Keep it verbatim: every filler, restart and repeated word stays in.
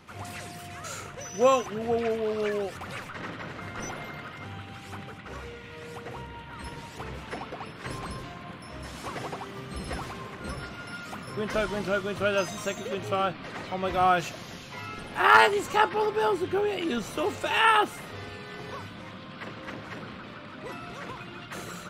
Whoa, whoa, whoa, whoa, whoa, whoa. Green try, green try, green try. That's the second green try. Oh my gosh. Ah, these caterpillar bills are coming at you so fast.